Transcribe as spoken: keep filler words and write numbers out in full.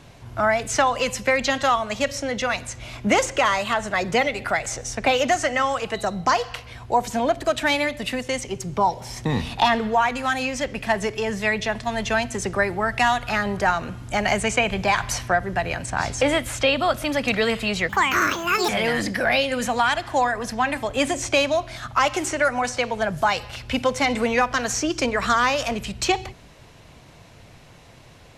All right, so it's very gentle on the hips and the joints. This guy has an identity crisis, okay? It doesn't know if it's a bike or if it's an elliptical trainer. The truth is, it's both. Hmm. And why do you want to use it? Because it is very gentle on the joints. It's a great workout, and um, and as I say, it adapts for everybody on size. Is it stable? It seems like you'd really have to use your core. Oh, I love it. It was great. It was a lot of core. It was wonderful. Is it stable? I consider it more stable than a bike. People tend to, when you're up on a seat and you're high, and if you tip,